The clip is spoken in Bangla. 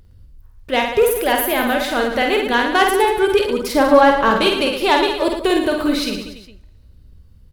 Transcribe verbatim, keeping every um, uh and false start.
প্র্যাকটিস ক্লাসে আমার সন্তানের গান বাজনার প্রতি উৎসাহ আর আবেগ দেখে আমি অত্যন্ত খুশি।